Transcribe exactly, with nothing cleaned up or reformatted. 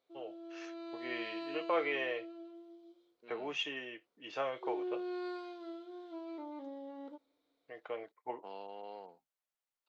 어. 거기 일 박에 음. 백오십 이상일 거거든. 그러니깐 거 어.